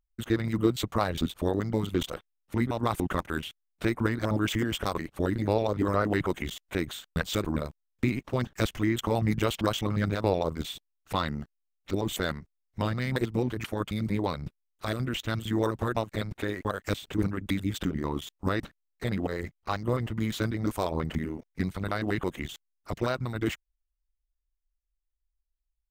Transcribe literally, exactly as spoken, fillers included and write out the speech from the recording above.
is giving you good surprises for Windows Vista. Fleet of Rafflecopters. Take great hours here, Scotty, for eating all of your highway cookies, cakes, et cetera. E. S. Please call me just Ruslan and have all of this. Fine. Hello Sam. My name is Voltage fourteen D one. I understand you are a part of N K R S two hundred D V Studios, right? Anyway, I'm going to be sending the following to you. Infinite Highway Cookies. A Platinum Edition.